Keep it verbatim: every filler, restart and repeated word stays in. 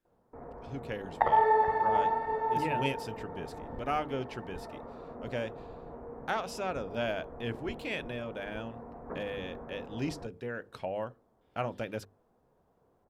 who cares what, right? It's yeah. Wentz and Trubisky, but I'll go Trubisky. Okay. Outside of that, if we can't nail down a, at least a Derek Carr, I don't think that's